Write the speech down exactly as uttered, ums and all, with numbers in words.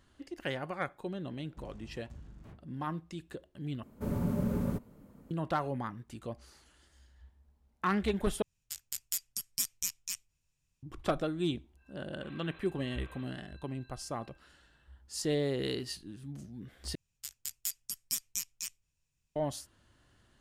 ventitré avrà come nome in codice Mantic Mino Minotauro Mantico. Anche in questo buttata lì, eh, non è più come, come, come in passato. Se, se